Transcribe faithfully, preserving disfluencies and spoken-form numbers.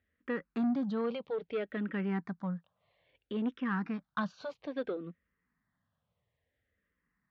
എൻ്റെ ജോലി പൂർത്തിയാക്കാൻ കഴിയാത്തപ്പോൾ എനിക്കാകെ അസ്വസ്ഥത തോന്നും.